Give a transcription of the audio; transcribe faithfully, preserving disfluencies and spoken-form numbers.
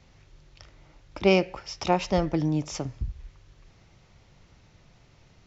крейг страшная больница